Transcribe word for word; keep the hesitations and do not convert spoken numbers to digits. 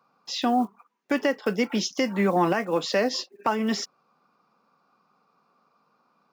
peut être dépistée durant la grossesse par une